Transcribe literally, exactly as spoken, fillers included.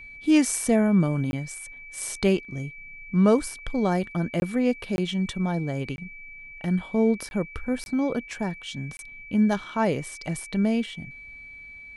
He is ceremonious, stately, most polite on every occasion to my lady, and holds her personal attractions in the highest estimation.